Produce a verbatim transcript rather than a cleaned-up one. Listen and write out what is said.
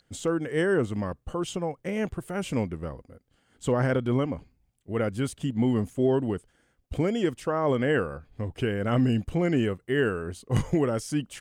in certain areas of my personal and professional development. So I had a dilemma. Would I just keep moving forward with plenty of trial and error, okay, and I mean plenty of errors, or would I seek